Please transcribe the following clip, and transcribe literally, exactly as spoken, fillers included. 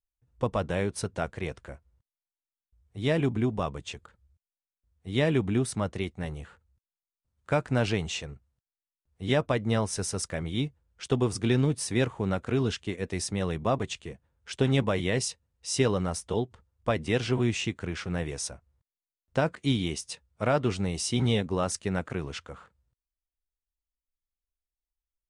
попадаются так редко. Я люблю бабочек. Я люблю смотреть на них. Как на женщин. Я поднялся со скамьи, чтобы взглянуть сверху на крылышки этой смелой бабочки, что, не боясь, села на столб, поддерживающий крышу навеса. Так и есть, радужные синие глазки на крылышках.